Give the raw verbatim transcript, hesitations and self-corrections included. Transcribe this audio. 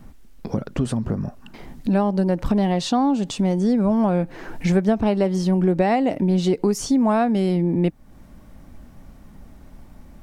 Voilà, tout simplement. Lors de notre premier échange, tu m'as dit, bon, euh, je veux bien parler de la vision globale, mais j'ai aussi, moi, mes... mes